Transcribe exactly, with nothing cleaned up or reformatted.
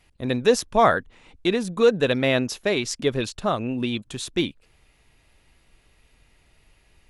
And in this part, it is good that a man's face give his tongue leave to speak.